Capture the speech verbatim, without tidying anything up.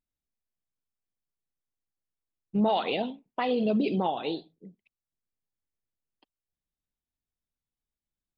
Mỏi á, tay nó bị mỏi.